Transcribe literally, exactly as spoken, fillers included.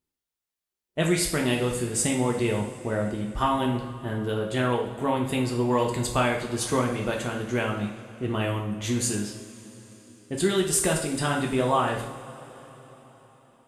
Every spring I go through the same ordeal, where the pollen and the general growing things of the world conspire to destroy me by trying to drown me in my own juices. It's a really disgusting time to be alive.